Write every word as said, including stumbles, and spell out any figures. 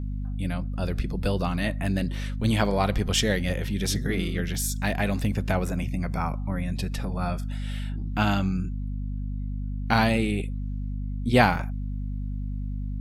you know, other people build on it. And then when you have a lot of people sharing it, if you disagree, you're just, I, I don't think that that was anything about Oriented to Love. Um, I, yeah.